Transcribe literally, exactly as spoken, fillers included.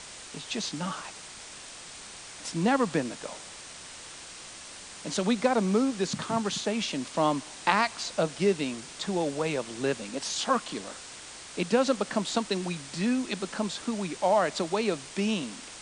It's just not. It's never been the goal. And so we've got to move this conversation from acts of giving to a way of living. It's circular. It doesn't become something we do. It becomes who we are. It's a way of being.